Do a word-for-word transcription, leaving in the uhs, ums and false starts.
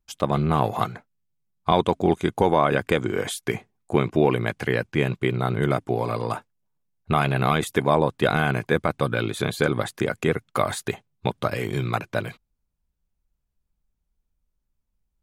kiinnostavan nauhan. Auto kulki kovaa ja kevyesti, kuin puoli metriä tienpinnan yläpuolella. Nainen aisti valot ja äänet epätodellisen selvästi ja kirkkaasti, mutta ei ymmärtänyt.